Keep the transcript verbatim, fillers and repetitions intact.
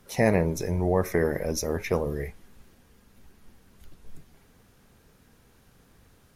Cannons in warfare as artillery.